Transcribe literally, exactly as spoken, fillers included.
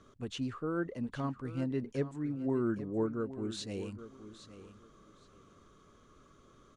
But she heard and comprehended every word Wardrobe was saying.